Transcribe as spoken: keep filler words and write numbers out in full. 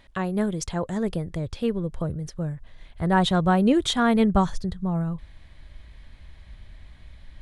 I noticed how elegant their table appointments were, and I shall buy new china in Boston tomorrow.